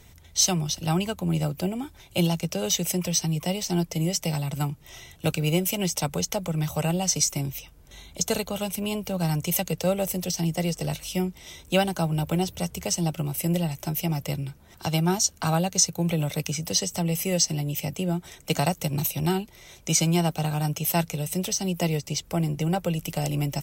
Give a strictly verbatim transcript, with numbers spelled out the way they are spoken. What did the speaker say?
Somos la única comunidad autónoma en la que todos sus centros sanitarios han obtenido este galardón, lo que evidencia nuestra apuesta por mejorar la asistencia. Este reconocimiento garantiza que todos los centros sanitarios de la región llevan a cabo unas buenas prácticas en la promoción de la lactancia materna. Además, avala que se cumplen los requisitos establecidos en la iniciativa de carácter nacional, diseñada para garantizar que los centros sanitarios disponen de una política de alimentación